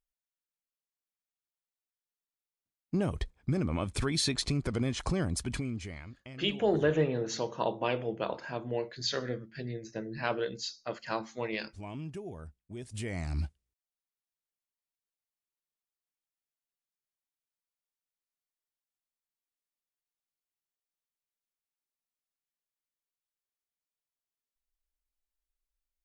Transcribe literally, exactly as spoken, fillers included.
Note, minimum of three sixteenths of an inch clearance between jam and... People living in the so-called Bible Belt have more conservative opinions than inhabitants of California. Plum door with jam.